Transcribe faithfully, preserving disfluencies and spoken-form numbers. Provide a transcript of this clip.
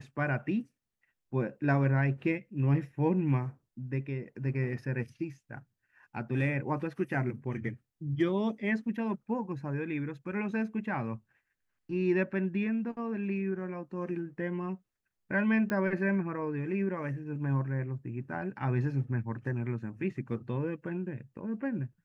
para ti, pues la verdad es que no hay forma de que, de que se resista a tu leer o a tu escucharlo, porque yo he escuchado pocos audiolibros, pero los he escuchado. Y dependiendo del libro, el autor y el tema, realmente a veces es mejor audiolibro, a veces es mejor leerlos digital, a veces es mejor tenerlos en físico, todo depende, todo depende.